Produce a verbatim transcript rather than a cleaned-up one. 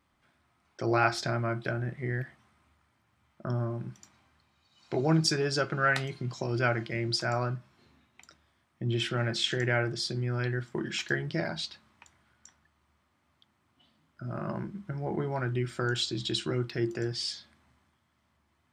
the last time I've done it here. Um, but once it is up and running, you can close out a game salad and just run it straight out of the simulator for your screencast. Um, and what we want to do first is just rotate this